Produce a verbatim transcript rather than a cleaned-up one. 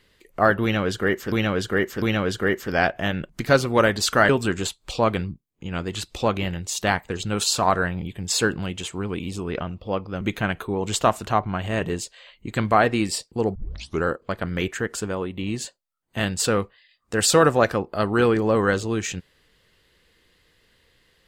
Arduino is great for Arduino is great for Arduino is great for that. And because of what I described, builds are just plug and you know, they just plug in and stack. There's no soldering. You can certainly just really easily unplug them. Be kind of cool. Just off the top of my head is you can buy these little that are like a matrix of L E Ds. And so they're sort of like a, a really low resolution.